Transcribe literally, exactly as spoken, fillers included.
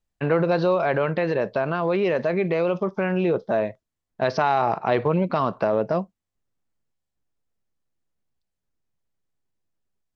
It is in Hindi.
एंड्रॉइड का जो एडवांटेज रहता है ना, वही रहता है कि डेवलपर फ्रेंडली होता है। ऐसा आईफोन में कहाँ होता है बताओ।